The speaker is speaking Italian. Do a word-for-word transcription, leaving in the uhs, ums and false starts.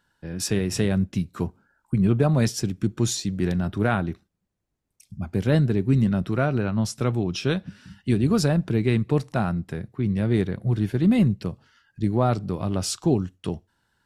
eh, sei, sei antico. Quindi dobbiamo essere il più possibile naturali. Ma per rendere quindi naturale la nostra voce, io dico sempre che è importante quindi avere un riferimento riguardo all'ascolto